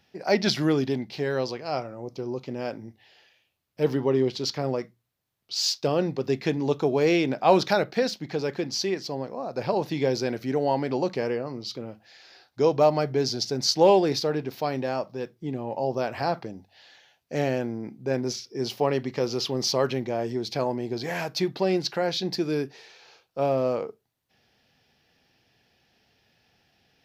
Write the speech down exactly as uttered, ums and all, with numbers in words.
I just really didn't care. I was like, I don't know what they're looking at. And everybody was just kind of like stunned, but they couldn't look away. And I was kind of pissed because I couldn't see it. So I'm like, well, the hell with you guys then. If you don't want me to look at it, I'm just going to go about my business. Then slowly started to find out that, you know, all that happened. And then this is funny because this one sergeant guy, he was telling me, he goes, yeah, two planes crashed into the, uh,